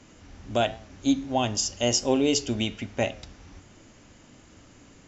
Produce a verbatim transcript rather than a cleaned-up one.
but it wants as always to be prepared